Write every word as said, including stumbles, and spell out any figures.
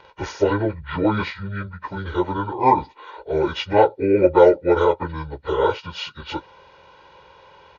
the final joyous union between heaven and earth. Uh, it's not all about what happened in the past. It's it's a